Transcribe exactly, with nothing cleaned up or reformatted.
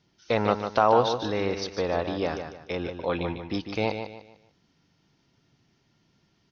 En octavos le esperaría el Olympique